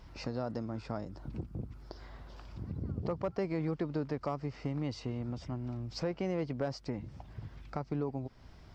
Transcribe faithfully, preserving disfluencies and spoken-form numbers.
शहजाद अहमद शाहिद तो पता है कि यूट्यूब के उत्ते काफ़ी फेमस है, मसलन सराइकें दे विच बेस्ट है, काफ़ी लोगों को